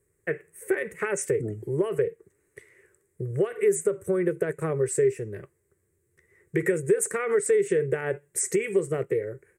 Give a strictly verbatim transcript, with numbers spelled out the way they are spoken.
And fantastic. Mm. Love it. What is the point of that conversation now? Because this conversation that Steve was not there,